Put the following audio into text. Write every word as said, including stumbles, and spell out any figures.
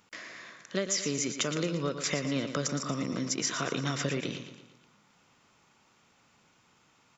Let's face it, juggling work, family and personal commitments is hard enough already.